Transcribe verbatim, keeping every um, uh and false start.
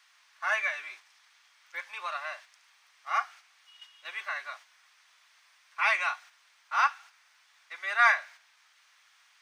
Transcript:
खाएगा ये भी? पेट नहीं भरा है? हाँ, ये भी खाएगा? खाएगा? हाँ, ये मेरा है।